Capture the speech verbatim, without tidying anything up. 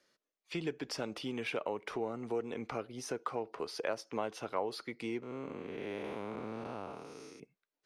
Viele byzantinische Autoren wurden im Pariser Corpus erstmals herausgegeben.